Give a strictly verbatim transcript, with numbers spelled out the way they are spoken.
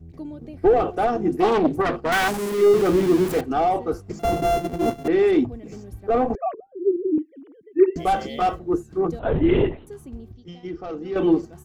como ter... Boa tarde, Denis. Boa tarde, meus amigos internautas. Ei, vamos bate-papo gostoso ali. E fazíamos